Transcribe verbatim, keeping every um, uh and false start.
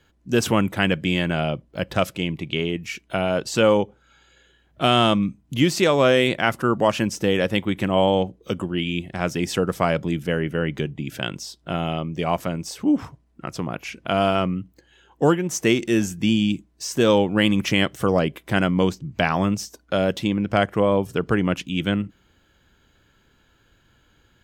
this one kind of being a, a tough game to gauge. Uh, so um, U C L A after Washington State, I think we can all agree has a certifiably very, very good defense. Um, the offense, whew, not so much. Um, Oregon State is the still reigning champ for like kind of most balanced uh, team in the Pac twelve. They're pretty much even.